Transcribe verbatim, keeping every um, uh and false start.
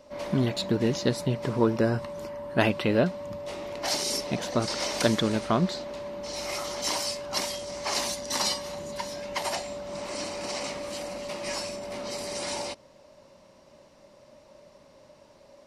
Let's do this. Just need to hold the right trigger. Xbox controller prompts.